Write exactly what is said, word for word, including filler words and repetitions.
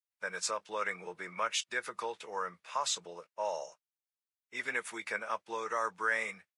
then its uploading will be much difficult or impossible at all. Even if we can upload our brain,